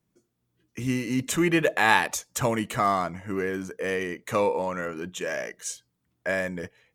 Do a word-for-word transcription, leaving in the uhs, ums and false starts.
he he tweeted at Tony Khan, who is a co-owner of the Jags, and